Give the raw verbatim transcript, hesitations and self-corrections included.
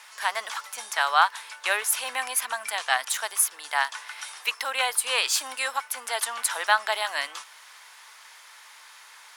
가는 확진자와 열세 명의 사망자가 추가됐습니다. 빅토리아주의 신규 확진자 중 절반가량은